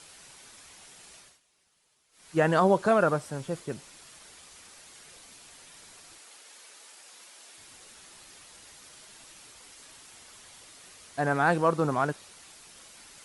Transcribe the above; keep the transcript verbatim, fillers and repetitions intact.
يعني هو كاميرا بس انا شايف كده. انا معاك برضو، انا معاك.